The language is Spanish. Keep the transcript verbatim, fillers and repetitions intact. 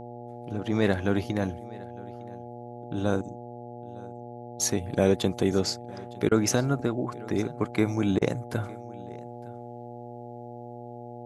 La primera, la original. La, sí, la del ochenta y dos. Pero quizás no te guste porque es muy lenta.